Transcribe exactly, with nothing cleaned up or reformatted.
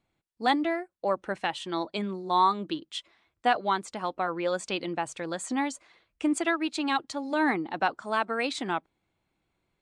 lender or professional in Long Beach that wants to help our real estate investor listeners, consider reaching out to learn about collaboration opportunities.